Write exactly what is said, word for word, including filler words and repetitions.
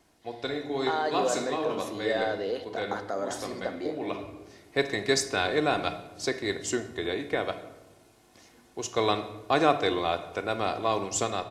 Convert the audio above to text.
Mutta niin kuin lapset laulavat meille, kuten muistamme kuulla, hetken kestää elämä, sekin synkkä ja ikävä. Uskallan ajatella, että nämä laulun sanat